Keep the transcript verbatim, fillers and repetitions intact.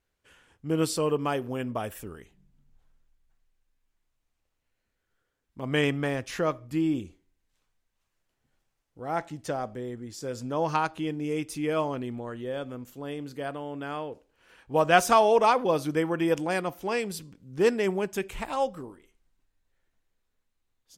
Minnesota might win by three. My main man, Truck D. Rocky Top, baby, says no hockey in the A T L anymore. Yeah, them Flames got on out. Well, that's how old I was. They were the Atlanta Flames. Then they went to Calgary.